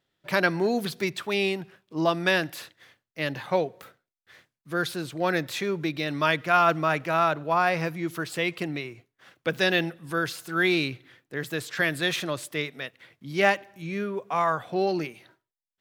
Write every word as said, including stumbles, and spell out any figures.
kind of moves between lament and hope. Verses one and two begin, "My God, my God, why have you forsaken me?" But then in verse three, there's this transitional statement, "Yet you are holy."